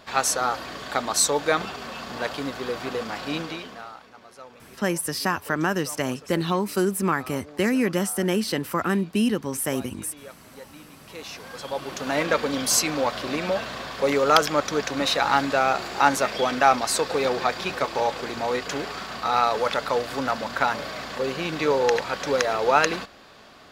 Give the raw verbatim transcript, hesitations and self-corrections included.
hasa kama sorghum, lakini vile vile mahindi na Place to shop for Mother's Day, then Whole Foods Market. They're your destination for unbeatable savings. Kwa sababu tunaenda kwenye msimu wa kilimo, kwa hiyo lazima tuwe tumeshaanza anza kuandaa masoko ya uhakika kwa wakulima wetu uh, watakaovuna mwakani. Kwa hiyo hii ndio hatua ya awali.